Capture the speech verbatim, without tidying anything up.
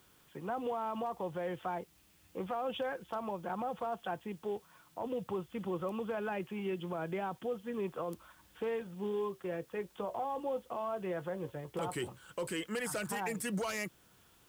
na mo mo ko verify if I share some of them fast people almost post people almost like they are posting it on Facebook, uh, TikTok, almost all their friends and platforms. Okay, okay. Minister, uh-huh.